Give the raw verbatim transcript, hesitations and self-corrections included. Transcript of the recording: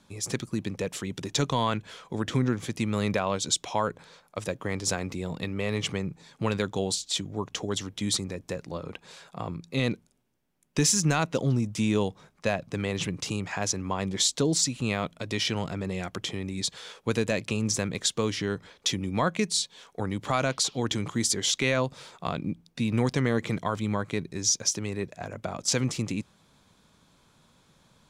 has typically been debt-free, but they took on over two hundred fifty million dollars as part of that grand design deal, and management, one of their goals to work towards reducing that debt load. Um, and this is not the only deal that the management team has in mind. They're still seeking out additional M and A opportunities, whether that gains them exposure to new markets or new products or to increase their scale. Uh, the North American R V market is estimated at about seventeen to eighteen